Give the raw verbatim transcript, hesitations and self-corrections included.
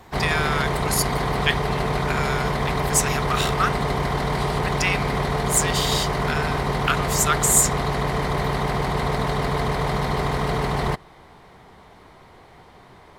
der größten Konkurrenten, äh, ein gewisser Herr Bachmann, mit dem sich äh, Adolf Sachs